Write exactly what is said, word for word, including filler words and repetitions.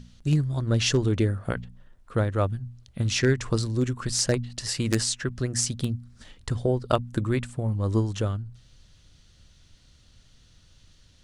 "Lean on my shoulder, dear heart," cried Robin, and sure 'twas a ludicrous sight to see this stripling seeking to hold up the great form of Little John.